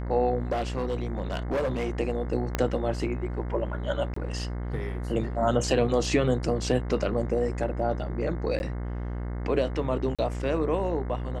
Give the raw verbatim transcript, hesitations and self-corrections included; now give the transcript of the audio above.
o un vaso de limonada. Bueno, me dijiste que no te gusta tomar cítricos por la mañana, pues sí, sí. La limonada no será una opción, entonces totalmente descartada también, pues podrías tomarte un café, bro, bajo una